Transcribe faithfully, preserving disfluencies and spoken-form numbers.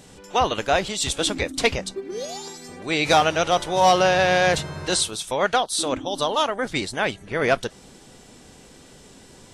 Well, little guy, here's your special gift. Take it. We got a Dot wallet! This was for adults, so it holds a lot of rupees. Now you can carry up to